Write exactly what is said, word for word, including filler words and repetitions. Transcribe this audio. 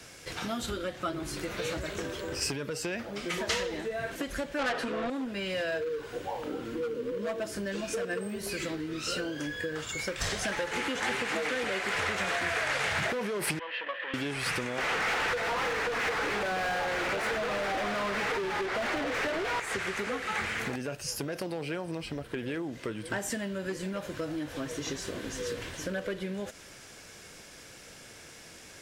Non, je regrette pas, non, c'était très sympathique. C'est bien passé? Oui, très très bien. Ça fait très peur à tout le monde, mais euh, euh, moi personnellement ça m'amuse ce genre d'émission, donc euh, je trouve ça plutôt sympathique et je trouve que François il a été plutôt gentil. Pourquoi on vient au final sur Marc Olivier justement? Bah, parce qu'on a, on a envie de, de tenter l'expérience, c'est plutôt bon. Mais les artistes se mettent en danger en venant chez Marc Olivier ou pas du tout? Ah, si on a une mauvaise humeur, faut pas venir, faut rester chez soi, c'est sûr. Si on n'a pas d'humour,